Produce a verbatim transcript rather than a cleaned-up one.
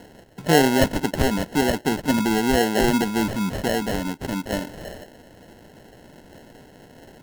Hey, that's the plan. I feel like there's going to be a real WandaVision showdown at some point.